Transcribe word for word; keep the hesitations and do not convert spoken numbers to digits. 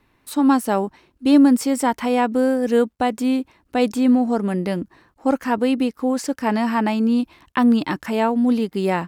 समाजाव बे मोनसे जाथायाबो रोबबादि बाइदि महर मोनदों हरखाबै बेखौ सोखानो हानायनि आंनि आखायाव मुलि गैया.